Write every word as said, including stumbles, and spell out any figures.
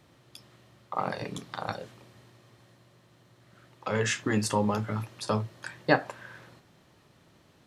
I'm at, I just reinstalled Minecraft, so yeah.